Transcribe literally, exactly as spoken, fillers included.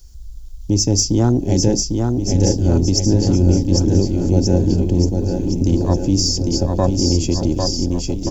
Missus Young added, Young added her business unit will look further into the office support initiatives.